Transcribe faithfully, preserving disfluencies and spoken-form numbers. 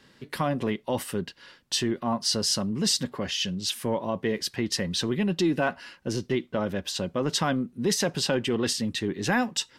He kindly offered to answer some listener questions for our B X P team. So we're going to do that as a deep dive episode. By the time this episode you're listening to is out,